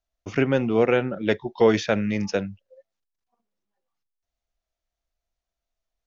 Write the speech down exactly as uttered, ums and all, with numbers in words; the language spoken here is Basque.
Sufrimendu horren lekuko izan nintzen.